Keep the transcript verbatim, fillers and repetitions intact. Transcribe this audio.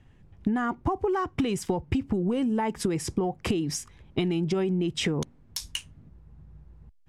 na popular place for people wey like to explore caves and enjoy nature.